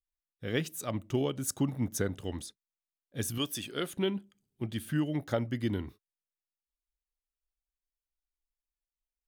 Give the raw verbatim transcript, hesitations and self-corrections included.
Rechts am Tor des Kundenzentrums. Es wird sich öffnen und die Führung kann beginnen.